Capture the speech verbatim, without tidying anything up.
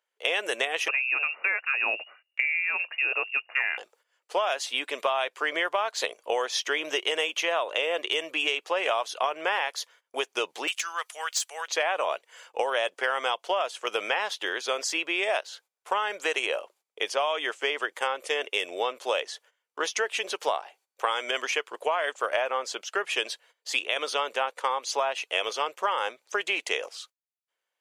and the National... Plus, you can buy Premier Boxing or stream the N H L and N B A playoffs on Max with the Bleacher Report Sports add-on, or add Paramount Plus for the Masters on C B S. Prime Video. It's all your favorite content in one place. Restrictions apply. Prime membership required for add-on subscriptions. See Amazon.com slash Amazon Prime for details.